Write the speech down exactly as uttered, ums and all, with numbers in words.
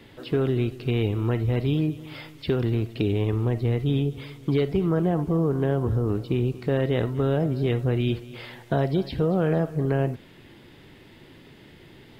चोली के मझरी चोली के मझरी यदि मनाबो न भौजी करब जबरी आज छोड़ब न।